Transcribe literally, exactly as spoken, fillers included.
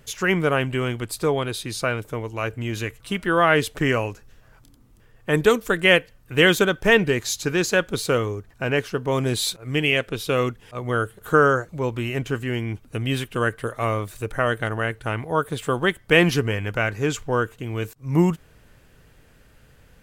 stream that I'm doing, but still want to see silent film with live music, keep your eyes peeled. And don't forget, there's an appendix to this episode, an extra bonus mini episode where Kerr will be interviewing the music director of the Paragon Ragtime Orchestra, Rick Benjamin, about his working with mood